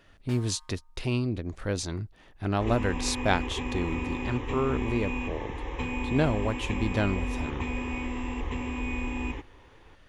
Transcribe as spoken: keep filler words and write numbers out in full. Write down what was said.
He was detained in prison, and a letter dispatched to the Emperor Leopold to know what should be done with him.